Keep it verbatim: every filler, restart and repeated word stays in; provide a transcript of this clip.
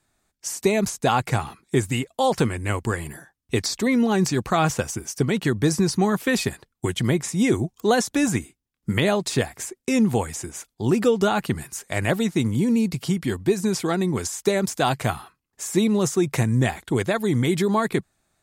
Stamps dot com is the ultimate no-brainer. It streamlines your processes to make your business more efficient, which makes you less busy. Mail checks, invoices, legal documents, and everything you need to keep your business running with Stamps dot com. Seamlessly connect with every major market.